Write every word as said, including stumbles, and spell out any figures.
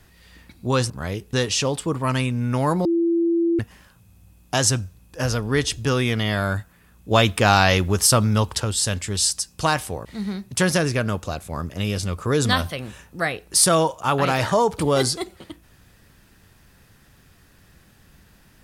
was, right, that Schultz would run a normal as a as a rich billionaire white guy with some milquetoast centrist platform. Mm-hmm. It turns out he's got no platform and he has no charisma. Nothing, right. So uh, what I, I hoped was